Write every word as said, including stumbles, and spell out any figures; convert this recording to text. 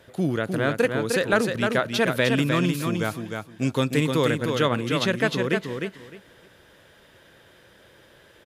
Cura, tra le altre cose, la rubrica Cervelli non in fuga, un contenitore per giovani ricercatori